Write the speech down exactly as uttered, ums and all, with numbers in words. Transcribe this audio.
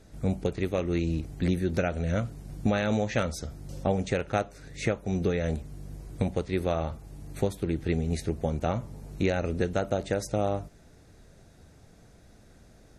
împotriva lui Liviu Dragnea, mai am o șansă. Au încercat și acum doi ani împotriva fostului prim-ministru Ponta, iar de data aceasta